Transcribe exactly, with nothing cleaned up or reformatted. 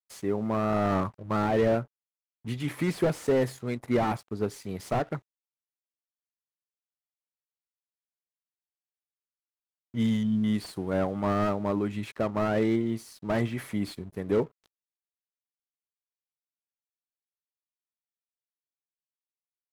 ser uma, uma área de difícil acesso, entre aspas, assim, saca? E isso é uma, uma logística mais, mais difícil, entendeu?